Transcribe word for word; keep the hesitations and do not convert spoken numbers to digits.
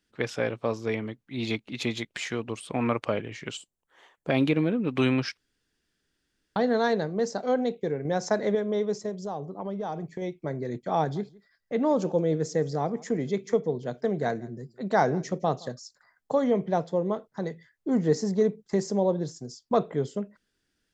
vesaire fazla yemek, yiyecek, içecek bir şey olursa onları paylaşıyorsun. Ben girmedim de duymuştum. Aynen aynen. Mesela örnek veriyorum. Ya sen eve meyve sebze aldın ama yarın köye gitmen gerekiyor acil. E ne olacak o meyve sebze abi? Çürüyecek, çöp olacak değil mi geldiğinde? E, Geldin çöpe atacaksın. Koyuyorsun platforma, hani ücretsiz gelip teslim alabilirsiniz. Bakıyorsun